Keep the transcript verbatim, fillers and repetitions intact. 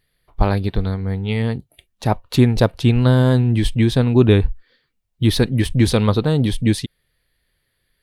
apalagi tuh namanya capcin, capcinan, jus-jusan. Gue udah jus jus-jusan maksudnya jus-jus